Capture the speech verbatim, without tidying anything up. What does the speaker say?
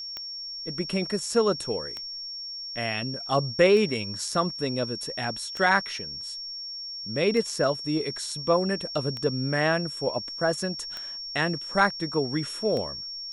It became conciliatory and, abating something of its abstractions, made itself the exponent of a demand for a present and practical reform.